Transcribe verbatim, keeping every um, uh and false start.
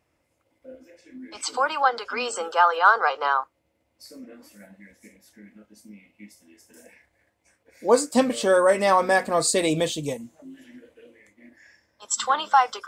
It's forty-one degrees in Galeon right now. Someone else around here is getting screwed, not just me in Houston yesterday. What's the temperature right now in Mackinac City, Michigan? It's twenty-five degrees.